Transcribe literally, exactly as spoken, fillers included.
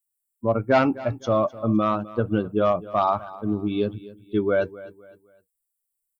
Morgan eto yma defnyddio bach yn wir diwedd